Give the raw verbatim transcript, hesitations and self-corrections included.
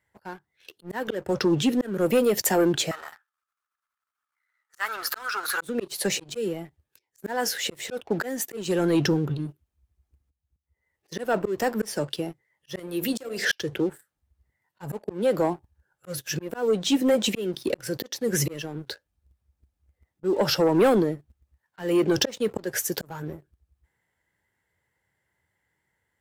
i nagle poczuł dziwne mrowienie w całym ciele. Zanim zdążył zrozumieć, co się dzieje, znalazł się w środku gęstej zielonej dżungli. Drzewa były tak wysokie, że nie widział ich szczytów, a wokół niego rozbrzmiewały dziwne dźwięki egzotycznych zwierząt. Był oszołomiony, ale jednocześnie podekscytowany.